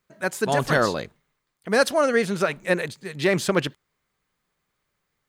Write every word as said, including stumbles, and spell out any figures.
That's the voluntarily. difference. I mean, that's one of the reasons, like, and it's, James, so much